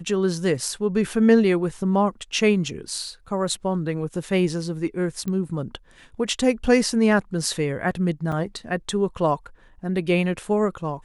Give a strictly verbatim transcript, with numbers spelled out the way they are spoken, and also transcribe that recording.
as this will be familiar with the marked changes corresponding with the phases of the Earth's movement, which take place in the atmosphere at midnight, at two o'clock, and again at four o'clock.